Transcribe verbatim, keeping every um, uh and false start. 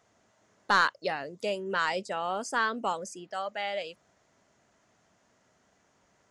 白楊徑買左三磅士多啤梨